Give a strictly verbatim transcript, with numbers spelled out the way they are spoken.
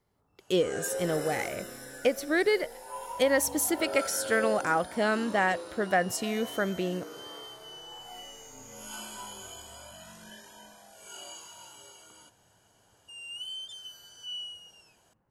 is, in a way. It's rooted in a specific external outcome that prevents you from being